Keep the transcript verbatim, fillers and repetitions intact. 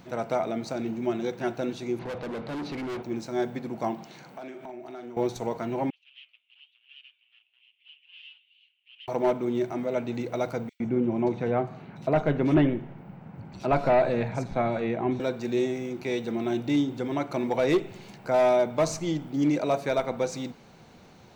tarata alamisa ni juma nɛgɛ kanɲɛ tan ni seegin fo ka taa bila tan ni seegin miniti ni sanga bi duuru kan ani anw ana ɲɔgɔn sɔrɔ ka ɲɔgɔn hadamadenw ye an bɛ ala deli ala ka bidenw ɲɔgɔnnaw caya ala ka jamana in ala ka halisa an bɛɛ lajɛlen kɛ jamanaden jamana kanubaga ye ka basigi ɲini ala fɛ ala ka basigi